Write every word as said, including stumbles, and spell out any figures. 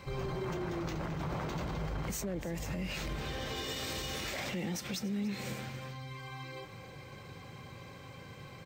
It's my birthday. Can I ask for something?